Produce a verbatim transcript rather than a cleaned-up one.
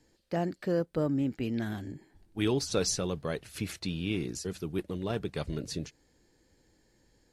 dan kepemimpinan. We also celebrate fifty years of the Whitlam Labor government's introduction.